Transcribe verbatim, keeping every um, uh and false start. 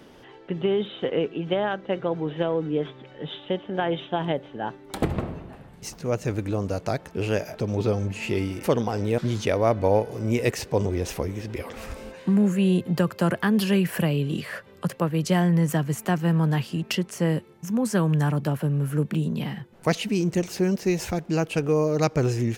gdyż idea tego muzeum jest szczytna i szlachetna. Sytuacja wygląda tak, że to muzeum dzisiaj formalnie nie działa, bo nie eksponuje swoich zbiorów. Mówi dr Andrzej Frejlich, odpowiedzialny za wystawę Monachijczycy w Muzeum Narodowym w Lublinie. Właściwie interesujący jest fakt, dlaczego Rapperswil